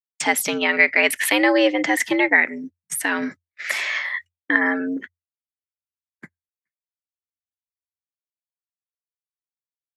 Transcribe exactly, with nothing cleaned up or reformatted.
testing younger grades, because I know we even test kindergarten. So, um,